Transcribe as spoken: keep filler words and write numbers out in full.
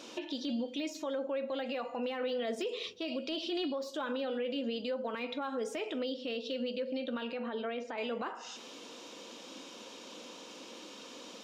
কি কি বুক list follow কৰিব লাগে অসমীয়া আৰু ইংৰাজী সেই গোটেইখিনি বস্তু আমি অলৰেডি ভিডিও বনাই থোৱা হৈছে তুমি সেই সেই ভিডিওখিনি তোমালকে ভালদৰে চাই লবা